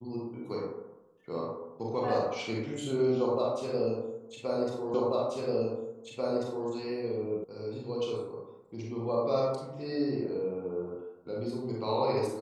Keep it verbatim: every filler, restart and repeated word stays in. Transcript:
Donc, ouais, tu vois. Pourquoi pas? Je serais plus euh, genre partir, euh, je sais pas, à l'étranger, genre partir, euh, je sais pas, à l'étranger, euh, euh, vivre autre chose, quoi. Que je me vois pas quitter euh, la maison de mes parents et rester